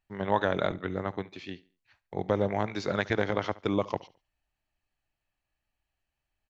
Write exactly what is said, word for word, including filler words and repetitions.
من وجع القلب اللي انا كنت فيه. وبلا مهندس انا كده كده خدت اللقب.